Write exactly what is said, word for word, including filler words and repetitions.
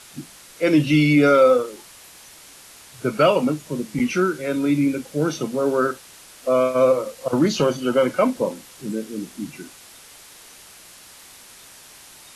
energy uh, development for the future and leading the course of where we're, uh, our resources are going to come from in the, in the future.